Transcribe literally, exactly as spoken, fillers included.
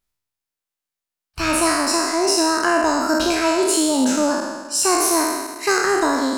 大家好像很喜欢二宝和平海一起演出，下次让二宝演